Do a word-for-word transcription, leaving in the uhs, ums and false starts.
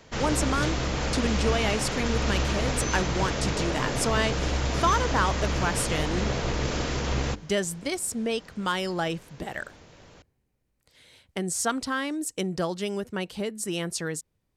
once a month to enjoy ice cream with my kids, I want to do that. So I thought about the question, does this make my life better? And sometimes indulging with my kids, the answer is